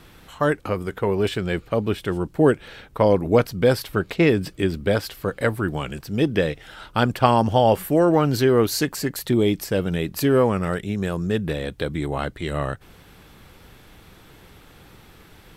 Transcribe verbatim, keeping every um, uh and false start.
part of the coalition, they've published a report called What's Best for Kids is Best for Everyone. It's midday. I'm Tom Hall, four one zero, six six two, eight seven eight zero, and our email midday at W I P R.